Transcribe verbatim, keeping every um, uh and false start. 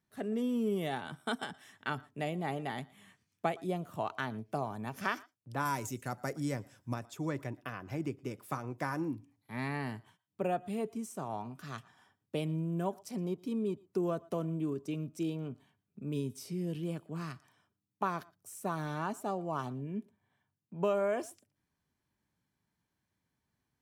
คะเนี่ยเอาไหนไหนไหนป้าเอียงขออ่านต่อนะคะได้สิครับป้าเอียงมาช่วยกันอ่านให้เด็กๆฟังกันอ่าประเภทที่สองค่ะเป็นนกชนิดที่มีตัวตนอยู่จริงๆมีชื่อเรียกว่าปักษาสวรรค์ birds